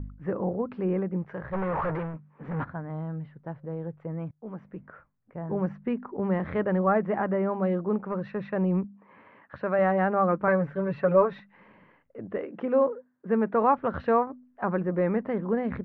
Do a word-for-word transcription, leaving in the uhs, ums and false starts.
זה הורות לילד עם צרכים מיוחדים. זה מחנה משותף די רציני. הוא מספיק. כן. הוא מספיק, הוא מאחד. אני רואה את זה עד היום, הארגון כבר שש שנים. עכשיו היה ינואר אלפיים עשרים ושלוש. כאילו, זה מטורף לחשוב, אבל זה באמת הארגון היחיד